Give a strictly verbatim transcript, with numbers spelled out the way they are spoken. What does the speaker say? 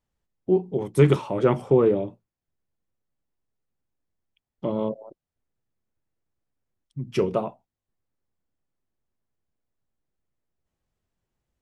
我我这个好像会哦，呃，九道，